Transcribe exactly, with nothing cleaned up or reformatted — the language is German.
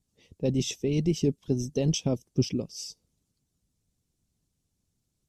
Da die schwedische Präsidentschaft beschloss.